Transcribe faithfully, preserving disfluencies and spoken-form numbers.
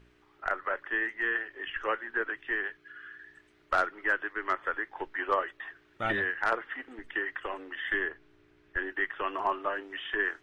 البته یه اشکالی داره که برمیگرده به مسئله کپی رایت. بله. که هر فیلمی که اکران میشه، یعنی اکران آنلاین میشه